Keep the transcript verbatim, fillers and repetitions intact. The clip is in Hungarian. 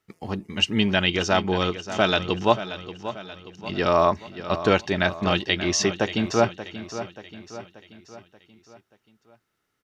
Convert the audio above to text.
hogy most minden igazából fel lett dobva, így a, a történet nagy egészét tekintve.